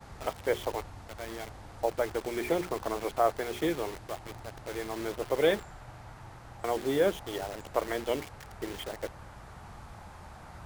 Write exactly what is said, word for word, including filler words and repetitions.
tractés segons que deien el plec de condicions, com que no s'estava fent així, doncs va fer l'expedient el mes de febrer, en els dies, i ara ens permet doncs, iniciar aquest